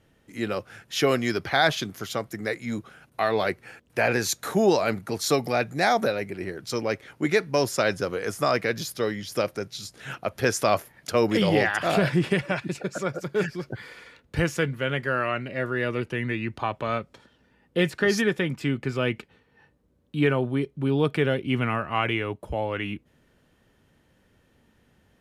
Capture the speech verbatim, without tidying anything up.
you know, showing you the passion for something that you are like, that is cool. I'm so glad now that I get to hear it. So like we get both sides of it. It's not like I just throw you stuff that's just a pissed off Toby the yeah. whole time. yeah, just, just piss and vinegar on every other thing that you pop up. It's crazy to think too, because like, you know, we we look at our, even our audio quality.